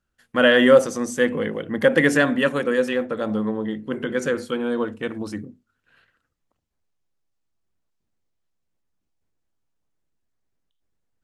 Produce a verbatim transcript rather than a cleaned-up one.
Maravillosos, son secos igual. Me encanta que sean viejos y todavía sigan tocando, como que encuentro que ese es el sueño de cualquier músico.